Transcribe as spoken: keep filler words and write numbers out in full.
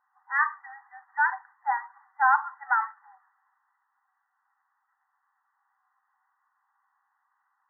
Master does not extend to the top of the mountain.